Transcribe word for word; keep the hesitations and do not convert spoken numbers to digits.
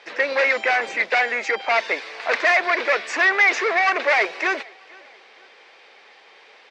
The thing where you're going through, don't lose your puppy. Okay, everybody got two minutes for water break. Good.